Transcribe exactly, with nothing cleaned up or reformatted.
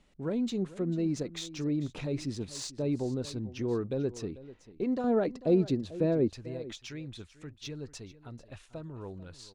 Ranging from these extreme cases of stableness and durability, indirect agents vary to the extremes of fragility and ephemeralness.